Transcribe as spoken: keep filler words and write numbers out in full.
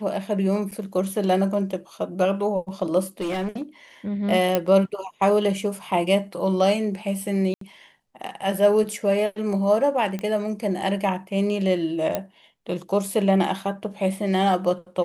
هو آخر يوم في الكورس اللي أنا كنت بخ- باخده وخلصته يعني. مهم. آه برضو هحاول أشوف حاجات أونلاين بحيث إني أزود شوية المهارة. بعد كده ممكن أرجع تاني لل... للكورس اللي أنا أخدته بحيث إن أنا أبقى